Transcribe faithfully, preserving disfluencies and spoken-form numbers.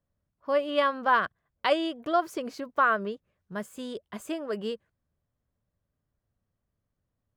ꯍꯣꯏ ꯏꯌꯥꯝꯕ, ꯑꯩ ꯒ꯭ꯂꯣꯚꯁꯤꯡꯁꯨ ꯄꯥꯝꯃꯤ꯫ ꯃꯁꯤ ꯑꯁꯦꯡꯕꯒꯤ